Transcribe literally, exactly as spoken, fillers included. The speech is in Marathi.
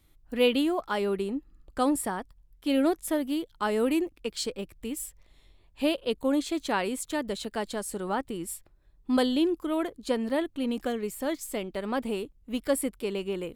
रेडिओआयोडीन कंसात किरणोत्सर्गी आयोडीन एकशे एकतीस हे एकोणीसशे चाळीसच्या दशकाच्या सुरुवातीस मल्लिन्क्रोड जनरल क्लिनिकल रिसर्च सेंटरमध्ये विकसित केले गेले.